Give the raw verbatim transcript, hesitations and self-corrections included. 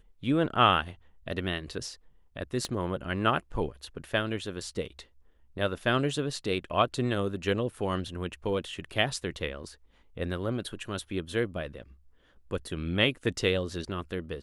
You and I, Adeimantus, at this moment are not poets, but founders of a state. Now the founders of a state ought to know the general forms in which poets should cast their tales, and the limits which must be observed by them. But to make the tales is not their business.